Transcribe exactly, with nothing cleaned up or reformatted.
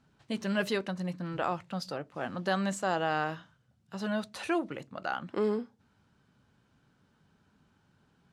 nittonhundrafjorton till nittonhundraarton står det på den. Och den är så här, alltså den är otroligt modern. Mm.